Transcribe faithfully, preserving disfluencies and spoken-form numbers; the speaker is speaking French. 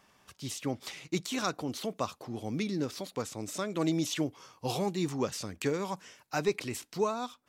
et qui raconte son parcours en mille neuf cent soixante-cinq dans l'émission Rendez-vous à cinq heures avec l'espoir